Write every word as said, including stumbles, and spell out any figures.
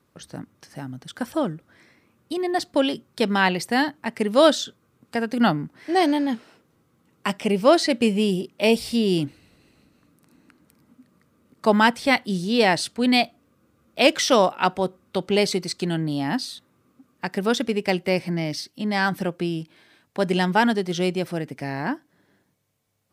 προς το θεάματος. Καθόλου. Είναι ένας πολύ... Και μάλιστα, ακριβώς, κατά τη γνώμη μου. Ναι, ναι, ναι. Ακριβώς επειδή έχει κομμάτια υγείας που είναι έξω από το πλαίσιο της κοινωνίας, ακριβώς επειδή οι καλλιτέχνες είναι άνθρωποι που αντιλαμβάνονται τη ζωή διαφορετικά,